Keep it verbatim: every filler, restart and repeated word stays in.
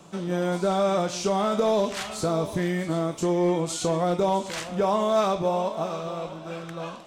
يا الشهداء سفينة الشهداء يا أبا عبد الله